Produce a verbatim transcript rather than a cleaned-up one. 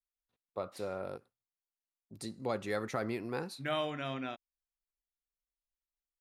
But uh, did, what? Did you ever try Mutant Mass? No, no, no.